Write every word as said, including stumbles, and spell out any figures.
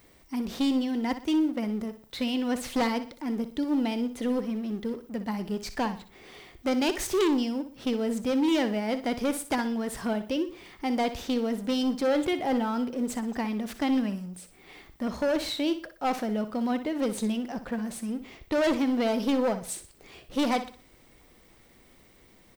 And he knew nothing when the train was flagged and the two men threw him into the baggage car. The next he knew, he was dimly aware that his tongue was hurting and that he was being jolted along in some kind of conveyance. The hoarse shriek of a locomotive whistling a crossing told him where he was. He had